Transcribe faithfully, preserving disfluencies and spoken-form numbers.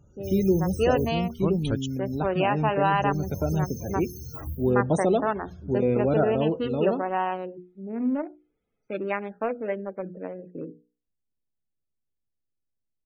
civilizaciones, pues podría salvar a muchas más personas. Entonces creo que el beneficio para el mundo sería mejor peleando contra el virus.